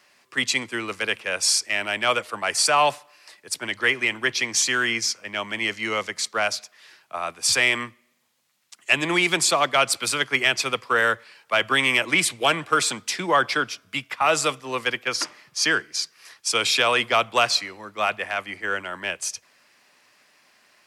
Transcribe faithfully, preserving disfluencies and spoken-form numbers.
preaching through Leviticus. And I know that for myself, it's been a greatly enriching series. I know many of you have expressed uh, the same. And then we even saw God specifically answer the prayer by bringing at least one person to our church because of the Leviticus series. So Shelley, God bless you. We're glad to have you here in our midst.